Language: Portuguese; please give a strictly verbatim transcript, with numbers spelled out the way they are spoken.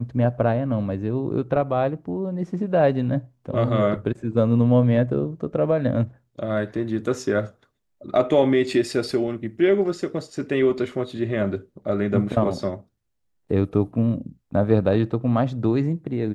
muito minha praia, não, mas eu, eu trabalho por necessidade, né? Então, eu tô Aham. precisando no momento, eu tô trabalhando. Ah, entendi, tá certo. Atualmente esse é o seu único emprego ou você, cons- você tem outras fontes de renda, além da Então, musculação? eu tô com, na verdade, eu tô com mais dois empregos.